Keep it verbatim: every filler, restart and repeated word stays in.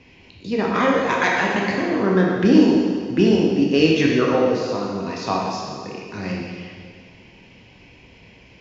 You know, I I I kinda remember being being the age of your oldest son when I saw this movie, I